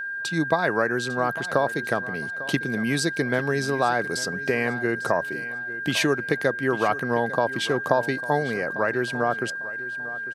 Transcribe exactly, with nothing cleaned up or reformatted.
To you by Writers and Rockers Coffee Company, keeping the music and memories alive with some damn good coffee. Be sure to pick up your rock and roll and coffee show coffee only at Writers and Rockers.